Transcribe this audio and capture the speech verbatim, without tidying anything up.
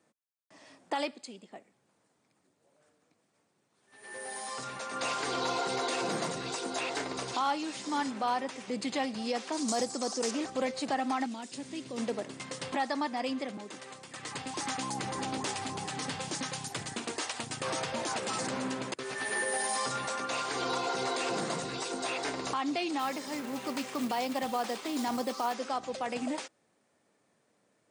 தலைப்புச் செய்திகள். ஆயுஷ்மான் பாரத் டிஜிட்டல் இயக்கம் மருத்துவத்துறையில் புரட்சிகரமான மாற்றத்தை கொண்டுவரும் பிரதமர் நரேந்திர மோடி. அண்டை நாடுகள் ஊக்குவிக்கும் பயங்கரவாதத்தை நமது பாதுகாப்பு படையினர்